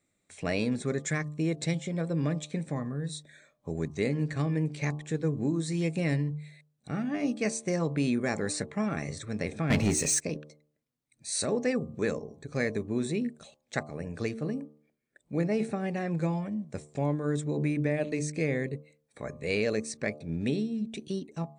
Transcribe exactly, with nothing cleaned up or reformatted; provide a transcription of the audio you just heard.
Flames would attract the attention of the Munchkin farmers, who would then come and capture the Woozy again. I guess they'll be rather surprised when they find he's escaped." "So they will," declared the Woozy, chuckling gleefully. "When they find I'm gone, the farmers will be badly scared, for they'll expect me to eat up